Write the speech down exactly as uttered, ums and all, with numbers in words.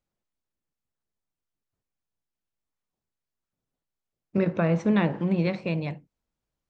Me parece una, una idea genial.